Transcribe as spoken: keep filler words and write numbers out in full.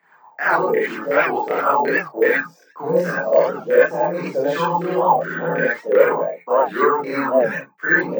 Apple Travel Style with Quiz. Quiz has all the best amenities and social belongings for your next getaway. On European Linen. Premium.